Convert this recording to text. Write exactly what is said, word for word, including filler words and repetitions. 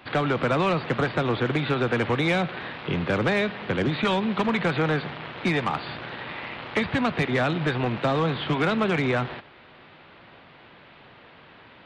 Cableoperadoras que prestan los servicios de telefonía, internet, televisión, comunicaciones y demás. Este material, desmontado en su gran mayoría,